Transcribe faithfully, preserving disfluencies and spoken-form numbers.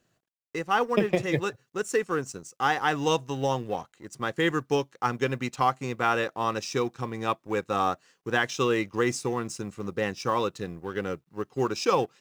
if I wanted to take, let, let's say, for instance, I, I love The Long Walk. It's my favorite book. I'm going to be talking about it on a show coming up with uh with actually Grace Sorensen from the band Charlatan. We're going to record a show